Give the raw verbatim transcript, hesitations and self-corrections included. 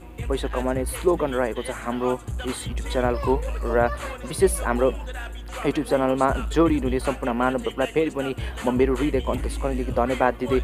पैसा कमाउने स्लोगन रहेको छ हाम्रो यस युट्युब च्यानलको र विशेष हाम्रो युट्युब च्यानलमा जोडिनुले सम्पूर्ण मानवहरूलाई फेरि पनि म मेरो हृदयको अन्तस्करणदेखि धन्यवाद दिँदै